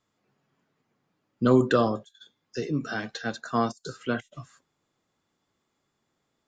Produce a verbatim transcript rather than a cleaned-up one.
No doubt the impact had cast a flash of